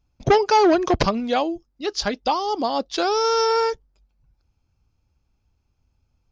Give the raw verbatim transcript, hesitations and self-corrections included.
逛街搵個朋友一齊打麻雀